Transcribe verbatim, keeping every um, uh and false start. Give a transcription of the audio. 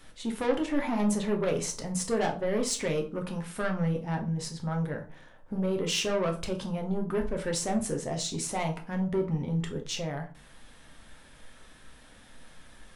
She folded her hands at her waist and stood up very straight, looking firmly at Missus Munger, who made a show of taking a new grip of her senses as she sank unbidden into a chair.